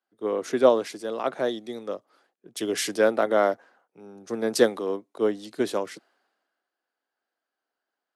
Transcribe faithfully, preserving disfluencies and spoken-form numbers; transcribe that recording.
这个睡觉的时间拉开一定的这个时间，大概嗯中间间隔个一个小时。